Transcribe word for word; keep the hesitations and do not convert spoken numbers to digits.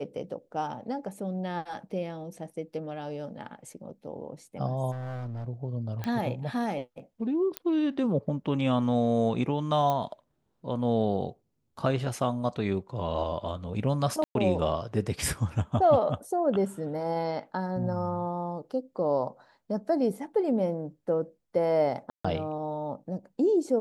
けてとか、なんかそんな提案をさせてもらうような仕事をしてます。ああ、なるほど、なるほはど。い、まあ、はい。それはそれでも本当にあの、いろんな、あの、会社さんがというか、あの、いろんなストーリーそうが出てきそうそう、な。そうですね。あうん。のー結構、やっぱりサプリメントって、あはい。のーなんかいい商